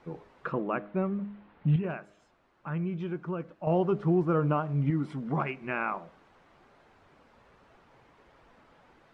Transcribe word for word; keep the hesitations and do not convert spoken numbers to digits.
Collect them? Yes. I need you to collect all the tools that are not in use right now.